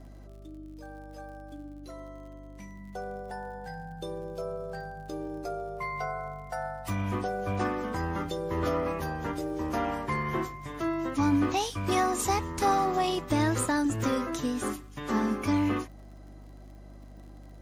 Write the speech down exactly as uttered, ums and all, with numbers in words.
One day we'll set away bell sounds to kiss a girl.